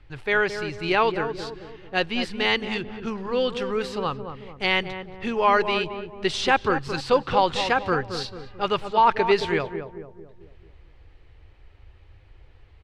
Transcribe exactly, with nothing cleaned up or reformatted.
the Pharisees, the elders, uh, these men who, who rule Jerusalem and who are the, the shepherds, the so-called shepherds of the flock of Israel.